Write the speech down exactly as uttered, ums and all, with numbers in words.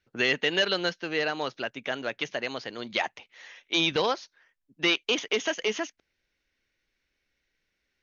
De tenerlo no estuviéramos platicando aquí, estaríamos en un yate. Y dos, de es- esas, esas